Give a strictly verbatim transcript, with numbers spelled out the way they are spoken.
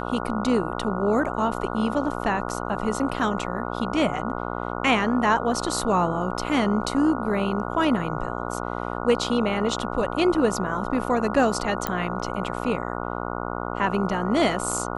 he could do to ward off the evil effects of his encounter, he did, and that was to swallow ten two-grain quinine pills, which he managed to put into his mouth before the ghost had time to interfere. Having done this,